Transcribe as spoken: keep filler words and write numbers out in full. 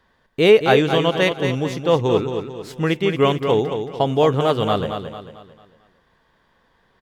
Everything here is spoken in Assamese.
এই আয়োজনতে উন্মোচিত হল স্মৃতি গ্ৰন্থও সম্বৰ্ধনা জনালে।